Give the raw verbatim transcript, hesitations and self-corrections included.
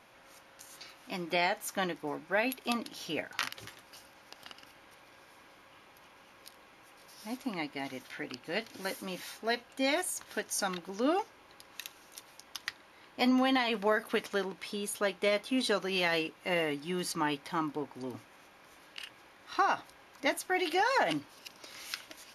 And that's going to go right in here. I think I got it pretty good. Let me flip this, put some glue. And when I work with little pieces like that, usually I uh, use my Tombow glue. Huh, that's pretty good.